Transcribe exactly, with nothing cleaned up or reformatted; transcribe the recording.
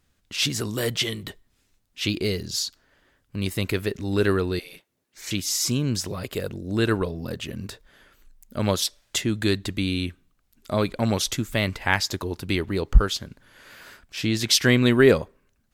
She's a legend. She is. When you think of it literally, she seems like a literal legend. Almost too good to be, almost too fantastical to be a real person. She is extremely real.